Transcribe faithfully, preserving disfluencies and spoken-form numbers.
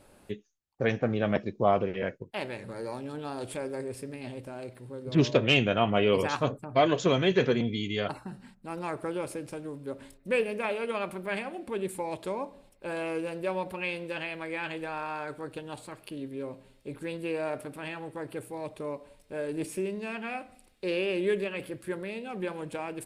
trentamila metri quadri, ecco. Eh beh, quello, ognuno c'è da che si merita, ecco, quello... Giustamente, no, ma io Esatto. parlo solamente per invidia. No, no, quello senza dubbio. Bene, dai, allora prepariamo un po' di foto, eh, le andiamo a prendere magari da qualche nostro archivio e quindi eh, prepariamo qualche foto eh, di Sinner e io direi che più o meno abbiamo già